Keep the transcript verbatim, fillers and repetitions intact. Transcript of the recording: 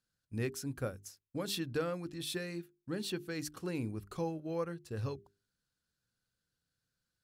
nicks, and cuts. Once you're done with your shave, rinse your face clean with cold water to help